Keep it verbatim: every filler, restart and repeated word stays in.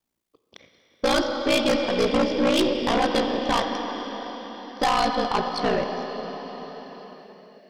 Those bridges of the history, a lot of that thousands of tourists.